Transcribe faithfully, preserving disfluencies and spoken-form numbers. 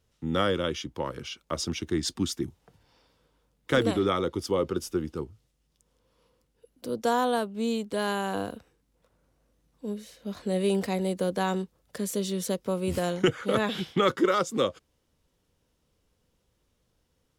Najrajši poješ. A sem še kaj izpustil? Kaj bi ne. dodala kot svojo predstavitev? Dodala bi, da... Oh, ne vem, kaj naj dodam, ker ste že vse povedali. Ja. No, krasno.